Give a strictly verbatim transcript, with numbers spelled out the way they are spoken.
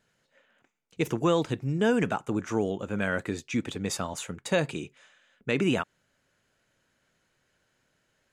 If the world had known about the withdrawal of America's Jupiter missiles from Turkey, maybe the